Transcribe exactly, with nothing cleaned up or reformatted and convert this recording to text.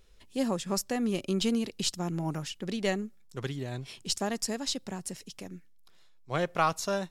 Jehož hostem je inženýr Ištván Módos. Dobrý den. Dobrý den. Ištváne, co je vaše práce v I K E M? Moje práce